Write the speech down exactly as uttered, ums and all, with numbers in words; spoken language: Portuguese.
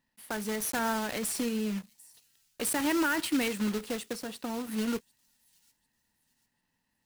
fazer essa, esse, esse arremate mesmo do que as pessoas estão ouvindo.